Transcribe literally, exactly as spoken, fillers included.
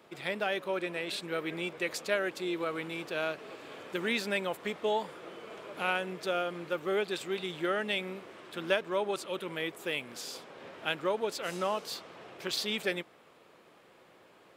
Hand-eye coordination, where we need dexterity, where we need uh, the reasoning of people, and um, the world is really yearning to let robots automate things, and robots are not perceived anymore.